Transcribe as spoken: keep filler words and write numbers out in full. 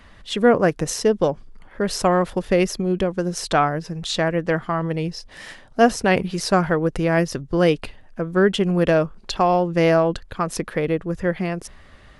She wrote like the Sibyl. Her sorrowful face moved over the stars and shattered their harmonies. Last night he saw her with the eyes of Blake, a virgin widow, tall, veiled, consecrated, with her hands